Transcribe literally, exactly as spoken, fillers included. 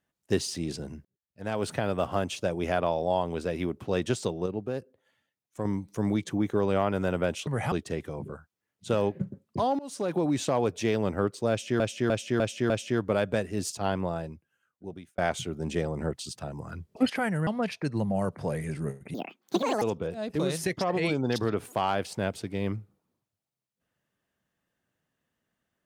this season. And that was kind of the hunch that we had all along, was that he would play just a little bit from, from week to week early on and then eventually take over. So almost like what we saw with Jalen Hurts last year, last year, last year, last year, last year, but I bet his timeline will be faster than Jalen Hurts' timeline. I was trying to remember, how much did Lamar play his rookie year? A little bit. Yeah, it was six, probably eight. In the neighborhood of five snaps a game.